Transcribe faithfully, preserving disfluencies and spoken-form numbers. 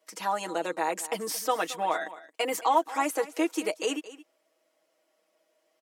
Italian leather bags, and so much more. And it's all priced at fifty to eighty